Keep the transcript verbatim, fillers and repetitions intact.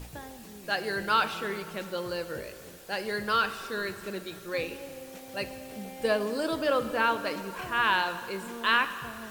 that you're not sure you can deliver it, that you're not sure it's going to be great. Like, the little bit of doubt that you have is act